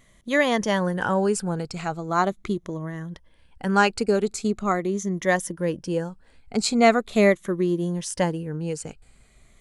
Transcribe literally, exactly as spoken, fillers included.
Your Aunt Ellen always wanted to have a lot of people around and liked to go to tea parties and dress a great deal, and she never cared for reading or study or music.